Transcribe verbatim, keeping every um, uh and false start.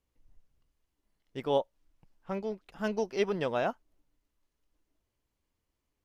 이거 한국 한국 일본 영화야?